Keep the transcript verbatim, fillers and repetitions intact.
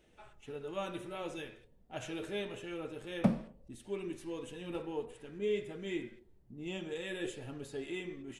של הדבר הנפלא הזה. אשריכם, אשר יולדתכם, תזכו למצוות, שנים רבות, שתמיד תמיד נהיה מאלה שהמסייעים